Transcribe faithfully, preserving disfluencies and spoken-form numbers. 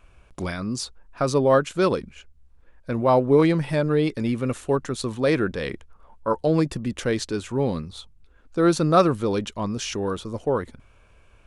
Glens has a large village, and while William Henry and even a fortress of later date are only to be traced as ruins, there is another village on the shores of the Horicon.